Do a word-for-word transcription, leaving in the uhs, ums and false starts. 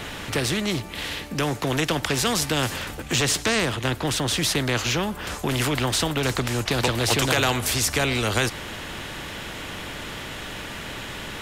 États-Unis. Donc on est en présence d'un, j'espère, d'un consensus émergent au niveau de l'ensemble de la communauté internationale. Bon, en tout cas, l'arme fiscale reste